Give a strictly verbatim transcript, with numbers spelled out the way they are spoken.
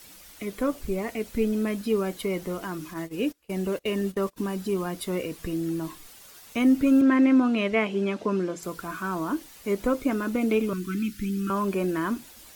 Ethiopia e piny ma ji wacho e dho Amharic kendo en dhok ma ji wacho e pinyno. En piny mane mong'ere ahinya kuom loso kahawa? Ethiopia ma bende iluongo ni piny maonge nam